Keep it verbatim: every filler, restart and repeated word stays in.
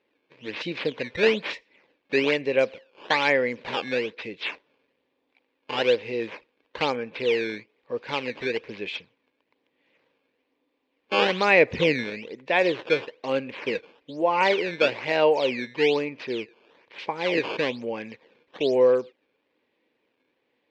received some complaints. They ended up firing Pat Miletich out of his commentary or commentator position. In my opinion, that is just unfair. Why in the hell are you going to fire someone for